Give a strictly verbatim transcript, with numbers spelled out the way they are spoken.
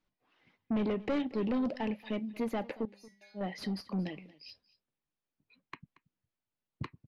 Mais le père de Lord Alfred désapprouve cette relation scandaleuse.